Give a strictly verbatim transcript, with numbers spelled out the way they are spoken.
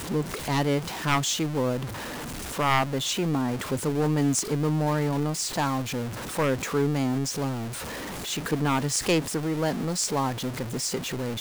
look at it how she would, throb as she might with a woman's immemorial nostalgia for a true man's love. She could not escape the relentless logic of the situation.